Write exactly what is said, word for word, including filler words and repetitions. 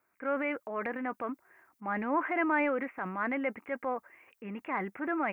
Microwave ഓർഡറിനൊപ്പം മനോഹരമായ ഒരു സമ്മാനം ലഭിച്ചപ്പോൾ എനിക്ക് അത്ഭുതമായി.